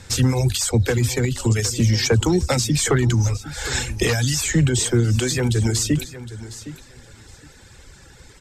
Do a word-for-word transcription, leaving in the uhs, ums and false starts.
bâtiments qui sont périphériques aux vestiges du château, ainsi que sur les douves. Et à l'issue de ce deuxième diagnostic,